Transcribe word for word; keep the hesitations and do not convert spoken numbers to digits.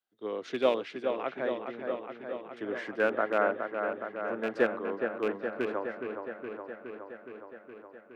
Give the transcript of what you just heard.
这个睡觉的睡觉拉开一定的这个时间，大概大概大概中间间隔间隔一个小时。